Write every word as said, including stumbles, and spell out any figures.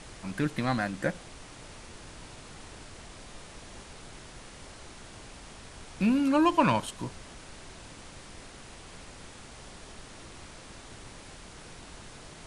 ultimamente. Mm, non lo conosco.